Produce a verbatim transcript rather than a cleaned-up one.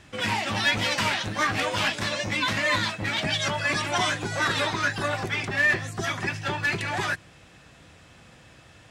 Don't make no noise. Work no noise. Beat this. You just don't make no noise. Work no noise. Beat this. You just don't make no noise.